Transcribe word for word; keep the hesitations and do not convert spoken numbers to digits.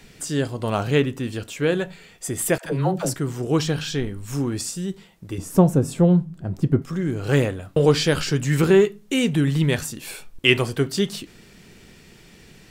Dans la réalité virtuelle, c'est certainement parce que vous recherchez, vous aussi, des sensations un petit peu plus réelles. On recherche du vrai et de l'immersif. Et dans cette optique,